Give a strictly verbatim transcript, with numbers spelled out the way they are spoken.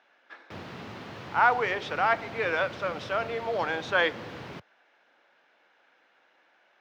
I wish that I could get up some Sunday morning and say,